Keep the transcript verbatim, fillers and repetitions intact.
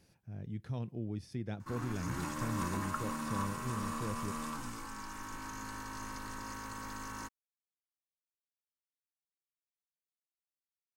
uh, you can't always see that body language, can you? When you've got uh, you know, thirty.